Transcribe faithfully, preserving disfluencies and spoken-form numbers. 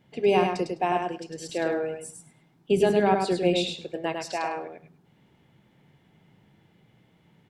reacted badly to the steroids. He's under observation for the next hour.